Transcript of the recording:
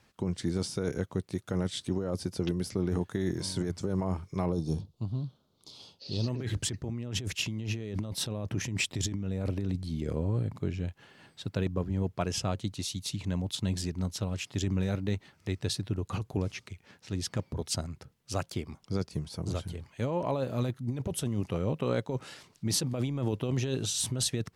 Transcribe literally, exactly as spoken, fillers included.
končí zase jako ti kanadští vojáci, co vymysleli hokej s větvema na ledě. Uh-huh. Jenom bych připomněl, že v Číně je jedna celá čtyři miliardy lidí, jo? Jakože se tady bavíme o padesáti tisících nemocných z jedna celá čtyři miliardy, dejte si to do kalkulačky z hlediska procent. Zatím. Zatím, samozřejmě. Zatím. Jo, ale, ale nepodceňuju to, jo. To jako, my se bavíme o tom, že jsme svědky